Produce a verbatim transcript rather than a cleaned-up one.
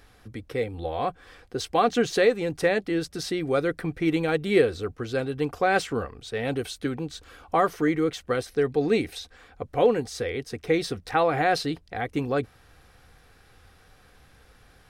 became law. The sponsors say the intent is to see whether competing ideas are presented in classrooms and if students are free to express their beliefs. Opponents say it's a case of Tallahassee acting like